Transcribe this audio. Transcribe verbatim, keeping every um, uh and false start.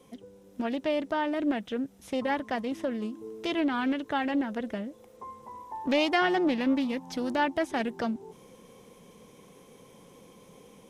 மொழிபெயர்ப்பாளர் மற்றும் சிறார் கதை சொல்லி திரு நாணர்காடன் அவர்கள் வேதாளம் விளம்பிய சூதாட்ட சருக்கம்.